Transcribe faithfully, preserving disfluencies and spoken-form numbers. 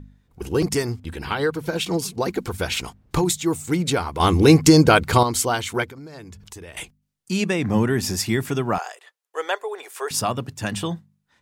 With LinkedIn, you can hire professionals like a professional. Post your free job on linkedin dot com slash recommend today. eBay Motors is here for the ride. Remember when you first saw the potential?